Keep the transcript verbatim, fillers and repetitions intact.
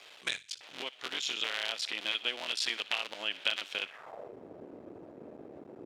mint. What producers are asking, they want to see the bottom line benefit